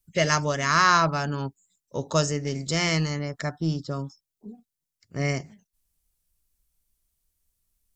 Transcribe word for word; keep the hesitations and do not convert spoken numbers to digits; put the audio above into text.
che lavoravano o cose del genere, capito? Eh.